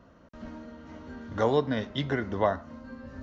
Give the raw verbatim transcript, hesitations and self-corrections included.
голодные игры два